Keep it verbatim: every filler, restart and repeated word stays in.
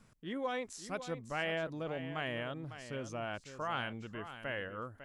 You ain't such a bad little man, says I, trying to be fair.